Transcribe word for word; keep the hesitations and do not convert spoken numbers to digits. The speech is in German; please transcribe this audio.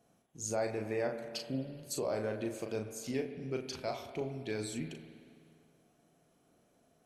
Seine Werke trugen zu einer differenzierten Betrachtung der Südafrikanischen